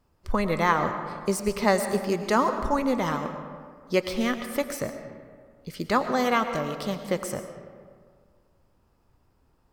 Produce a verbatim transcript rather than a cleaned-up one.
point it out is because if you don't point it out, you can't fix it. If you don't lay it out there, you can't fix it.